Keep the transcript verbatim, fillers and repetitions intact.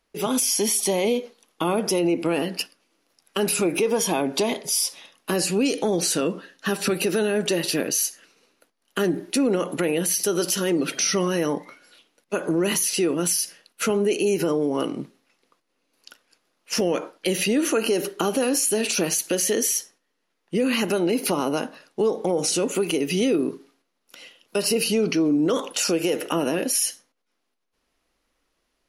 Give us this day our daily bread, and forgive us our debts, as we also have forgiven our debtors. And do not bring us to the time of trial, but rescue us from the evil one. For if you forgive others their trespasses, your heavenly Father will also forgive you. But if you do not forgive others,